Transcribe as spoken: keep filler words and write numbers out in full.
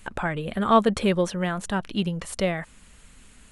party, and all the tables around stopped eating to stare.